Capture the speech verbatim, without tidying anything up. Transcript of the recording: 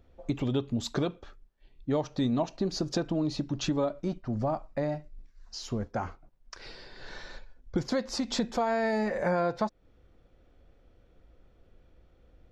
и трудът му скръб, и още и нощем сърцето му не си почива, и това е суета. Представете си, че това е... Това